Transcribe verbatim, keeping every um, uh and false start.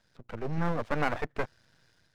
اتكلمنا وقفلنا على حتة